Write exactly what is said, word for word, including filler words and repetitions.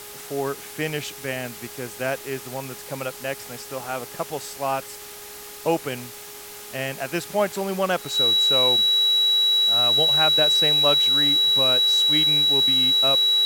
for finish bands, because that is the one that's coming up next, and I still have a couple slots open. And at this point, it's only one episode, so uh, won't have that same luxury, but Sweden will be up